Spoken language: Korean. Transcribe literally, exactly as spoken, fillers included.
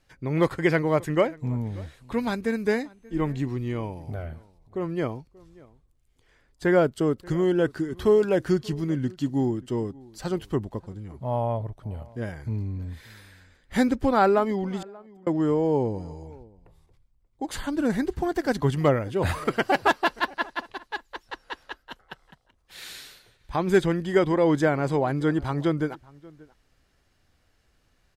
넉넉하게 잔 것 같은 걸? 음. 그러면 안 되는데? 이런 기분이요. 네. 그럼요. 제가 저 금요일날 그 토요일날 그 기분을 느끼고 저 사전 투표를 못 갔거든요. 아 그렇군요. 예. 음. 핸드폰 알람이 울리고요. 꼭 사람들은 핸드폰한테까지 거짓말을 하죠. 밤새 전기가 돌아오지 않아서 완전히 방전된.